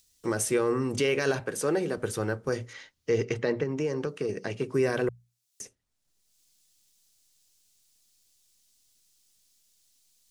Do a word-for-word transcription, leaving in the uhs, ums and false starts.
información llega a las personas y la persona pues eh, está entendiendo que hay que cuidar a los...